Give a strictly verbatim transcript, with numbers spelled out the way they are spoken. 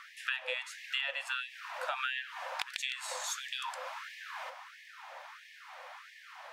package there is a command which is sudo